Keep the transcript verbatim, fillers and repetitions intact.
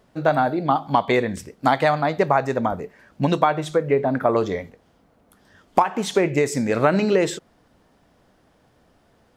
అంతా నాది, మా మా పేరెంట్స్ది. నాకేమన్నా అయితే బాధ్యత మాది. ముందు పార్టిసిపేట్ చేయడానికి అలో చేయండి. పార్టిసిపేట్ చేసింది రన్నింగ్ రేస్